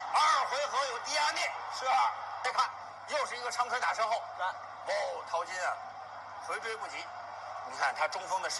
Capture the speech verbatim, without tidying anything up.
二回合有第二面。是啊，再看又是一个长腿打身后。是。哦，陶金啊，回追不及。你看他中锋的。